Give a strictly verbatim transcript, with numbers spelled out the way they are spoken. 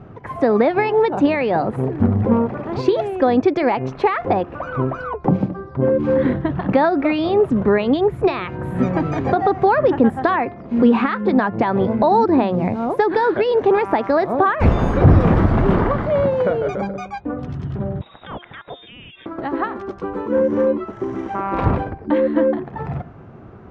Delivering materials. Chief's going to direct traffic. Go Greens bringing snacks. But before we can start, we have to knock down the old hangar so Go Green can recycle its parts. Aha.